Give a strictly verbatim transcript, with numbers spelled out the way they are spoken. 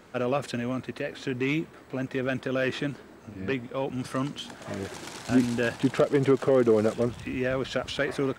Had a left and he wanted it extra deep, plenty of ventilation, yeah. big open fronts. Yeah. And uh, did you trap into a corridor in that one? Yeah, we trapped straight through the